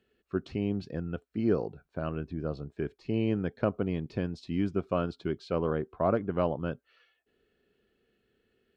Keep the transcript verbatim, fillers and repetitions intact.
for teams in the field. Founded in two thousand fifteen, the company intends to use the funds to accelerate product development